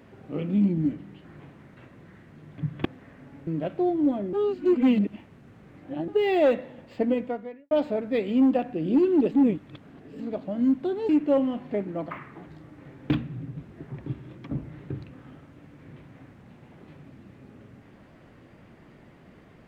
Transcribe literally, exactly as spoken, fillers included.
Venimos. Indatun Nande semetakereばそれでいいんだって言うんですね。ですが本当にいいと思ってるのか。